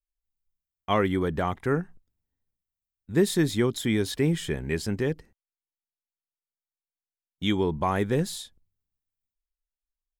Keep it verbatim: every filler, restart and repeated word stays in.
Are you a doctor? This is Yotsuya Station, isn't it? You will buy this?